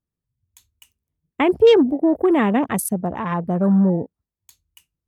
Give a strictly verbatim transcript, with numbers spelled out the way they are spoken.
An fi yin bukukuwan ran Asabar a garinmu.